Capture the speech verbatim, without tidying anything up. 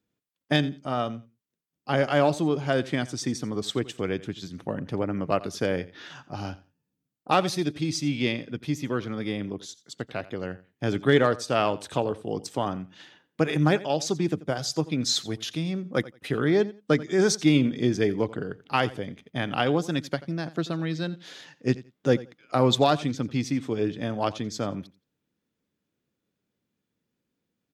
And um, I, I also had a chance to see some of the Switch footage, which is important to what I'm about to say. Uh, obviously, the P C game, the P C version of the game looks spectacular. It has a great art style. It's colorful. It's fun. But it might also be the best looking Switch game, like, period. Like, this game is a looker, I think. And I wasn't expecting that for some reason. It, like, I was watching some P C footage and watching some